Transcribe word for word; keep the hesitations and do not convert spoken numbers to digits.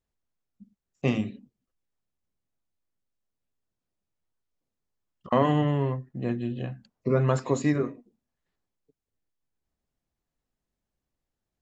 Sí. Oh, ya, ya, ya. Plan más cocido.